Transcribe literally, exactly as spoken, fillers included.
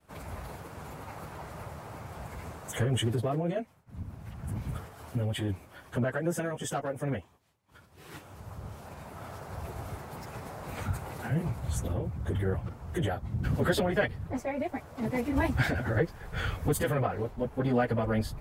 Okay, I want you to get this bottom one again. And then I want you to come back right into the center. I want you to stop right in front of me. All right, slow. Good girl. Good job. Well, Kristen, what do you think? It's very different in a very good way. All right. What's different about it? What, what, what do you like about Rain's